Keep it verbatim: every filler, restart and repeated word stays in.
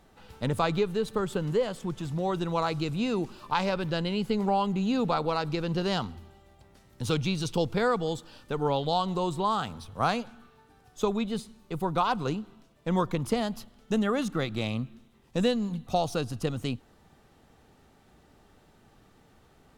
And if I give this person this, which is more than what I give you, I haven't done anything wrong to you by what I've given to them. And so Jesus told parables that were along those lines, right? So we just, if we're godly and we're content, then there is great gain. And then Paul says to Timothy,